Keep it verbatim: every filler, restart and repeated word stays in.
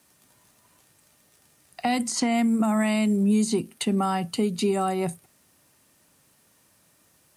Add Sam Moran music to my T G I F